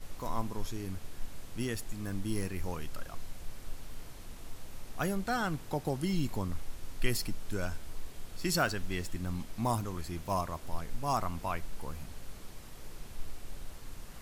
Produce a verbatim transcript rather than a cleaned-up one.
Ambrosin, viestinnän vierihoitaja. Aion tämän koko viikon keskittyä sisäisen viestinnän mahdollisiin vaaran paikkoihin.